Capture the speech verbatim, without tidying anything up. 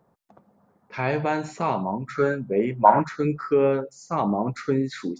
台湾萨盲蝽为盲蝽科萨盲蝽属下的一个种。